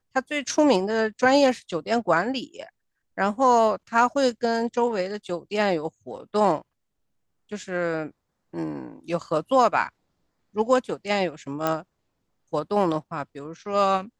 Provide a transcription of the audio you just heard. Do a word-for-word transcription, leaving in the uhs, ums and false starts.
他最出名的专业是酒店管理，然后他会跟周围的酒店有活动，就是嗯有合作吧。如果酒店有什么活动的话，比如说